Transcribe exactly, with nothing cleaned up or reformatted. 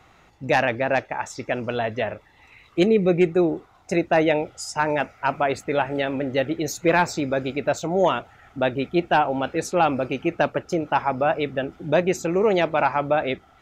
gara-gara keasikan belajar. Ini begitu cerita yang sangat apa istilahnya menjadi inspirasi bagi kita semua, bagi kita umat Islam, bagi kita pecinta habaib, dan bagi seluruhnya para habaib.